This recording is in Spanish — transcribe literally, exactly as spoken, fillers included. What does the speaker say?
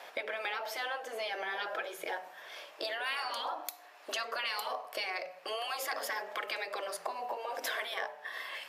Mi primera opción antes de llamar a la policía. Y luego, yo creo que muy... O sea, porque me conozco cómo actuaría.